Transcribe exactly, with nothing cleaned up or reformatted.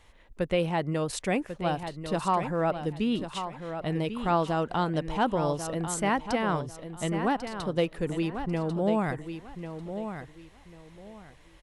But they had no strength left no to haul her up the beach, up and the they beach, crawled out on the pebbles and sat down and, and wept till they could weep no more.